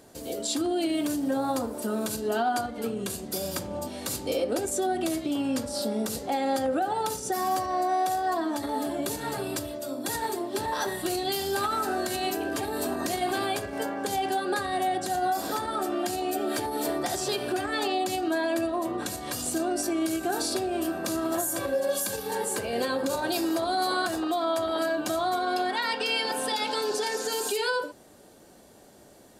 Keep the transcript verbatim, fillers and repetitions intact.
주위는 온통 lovely day 내 눈 속에 비친 aerosol I'm feeling lonely 내 마음 끝대고 말해줘 homie 다시 crying in my room 숨 쉬고 싶어 Said I want it more, more, more I give a second chance to you